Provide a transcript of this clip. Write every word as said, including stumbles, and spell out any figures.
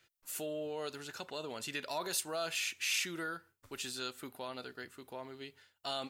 for, there was a couple other ones. He did August Rush, Shooter, which is a Fuqua, another great Fuqua movie. Um,